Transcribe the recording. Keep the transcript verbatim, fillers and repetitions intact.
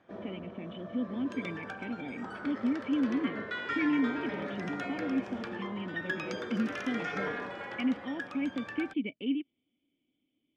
Setting essentials you'll want for your next getaway, like European linen, premium luggage options, buttery soft Italian leather bags, and so much more. And it's all priced at fifty to eighty